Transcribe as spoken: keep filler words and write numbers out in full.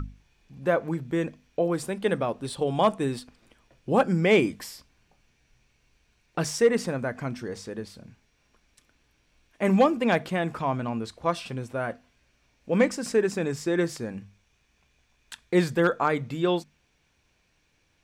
that we've been always thinking about this whole month is, what makes a citizen of that country a citizen? And one thing I can comment on this question is that what makes a citizen a citizen is their ideals